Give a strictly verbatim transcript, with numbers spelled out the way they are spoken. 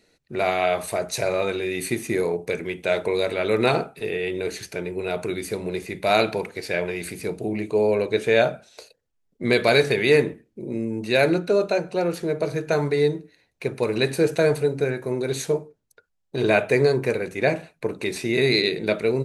la fachada del edificio permita colgar la lona, eh, y no exista ninguna prohibición municipal porque sea un edificio público o lo que sea, me parece bien. Mm, Ya no tengo tan claro si me parece tan bien que por el hecho de estar enfrente del Congreso la tengan que retirar, porque si eh, la pregunta